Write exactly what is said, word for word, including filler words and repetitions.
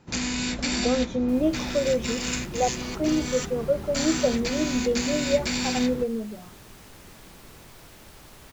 Dans une nécrologie, la prune était reconnue comme l'une des meilleures parmi les modernes.